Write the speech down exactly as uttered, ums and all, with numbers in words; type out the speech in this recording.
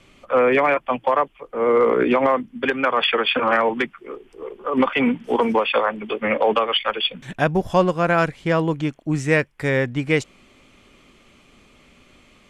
яңа яктан карап, яңа билимнәр ашырышын ул бик мөһим урын булачак инде безнең алдагы эшләр өчен. Ә бу халыкара археологик үзәк дигәч